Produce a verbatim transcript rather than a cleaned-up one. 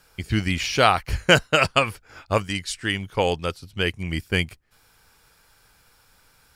through the shock of of the extreme cold. And that's what's making me think